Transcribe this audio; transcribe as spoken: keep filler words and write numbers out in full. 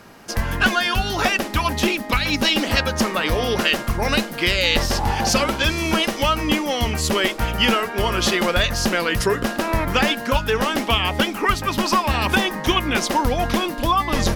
And they all had dodgy bathing habits and they all had chronic gas. So in went one new ensuite. You don't want to share with that smelly troop. They got their own bath and Christmas was a laugh. Thank goodness for Auckland plumbers.